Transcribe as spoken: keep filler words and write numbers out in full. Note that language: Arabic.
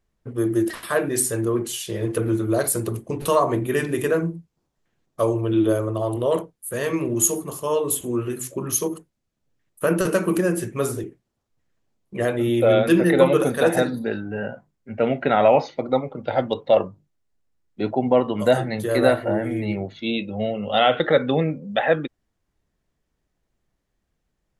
ب- بتحلي الساندوتش يعني. انت بت- بالعكس، انت بتكون طالع من الجريل كده، او من ال- من على النار، فاهم، وسخن خالص والرغيف كله سخن، فانت تاكل كده تتمزج. انت يعني من انت ضمن كده برضو ممكن الاكلات ال... تحب ال... انت ممكن على وصفك ده ممكن تحب الطرب، بيكون برضو آه، مدهن يا كده فاهمني، لهوي. وفيه دهون. وانا على فكرة الدهون بحب